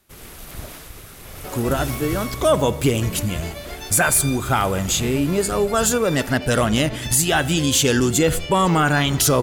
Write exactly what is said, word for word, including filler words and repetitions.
Akurat wyjątkowo pięknie. Zasłuchałem się i nie zauważyłem, jak na peronie zjawili się ludzie w pomarańczowym